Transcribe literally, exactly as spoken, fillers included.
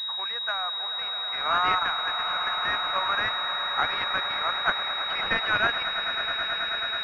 Julieta Putin, que va precisamente sobre aquí en Mejía. Sí, señora.